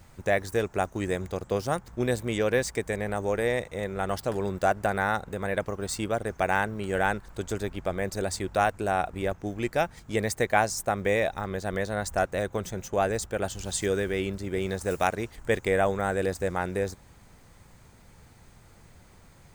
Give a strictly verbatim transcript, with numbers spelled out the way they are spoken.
text del Pla Cuidem Tortosa, unes millores que tenen a veure en la nostra voluntat d'anar de manera progressiva reparant, millorant tots els equipaments de la ciutat, la via pública, i en aquest cas també, a més a més, han estat eh, consensuades per l'Associació de Veïns i Veïnes del Barri perquè era una de les demandes